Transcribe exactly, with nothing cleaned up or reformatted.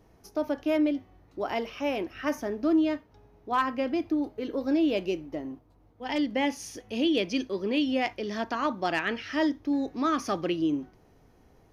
مصطفى كامل وألحان حسن دنيا، وعجبته الأغنية جدا، وقال بس هي دي الأغنية اللي هتعبر عن حالته مع صابرين.